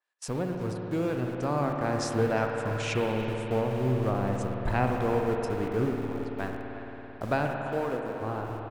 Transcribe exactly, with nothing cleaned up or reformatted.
So when it was good and dark, I slid out from shore before moonrise and paddled over to the Illinois bank, about a quarter of a mile.